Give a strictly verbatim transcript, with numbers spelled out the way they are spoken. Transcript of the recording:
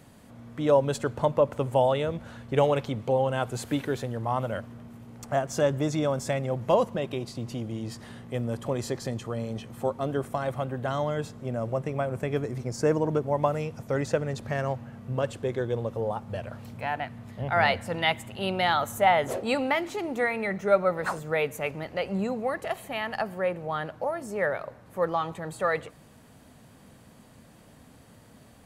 be all Mister Pump Up the Volume. You don't want to keep blowing out the speakers in your monitor. That said, Vizio and Sanyo both make H D T Vs in the twenty-six inch range for under five hundred dollars. You know, one thing you might want to think of it, if you can save a little bit more money, a thirty-seven inch panel, much bigger, going to look a lot better. Got it. Mm-hmm. All right, so next email says, you mentioned during your Drobo versus RAID segment that you weren't a fan of RAID one or zero for long-term storage.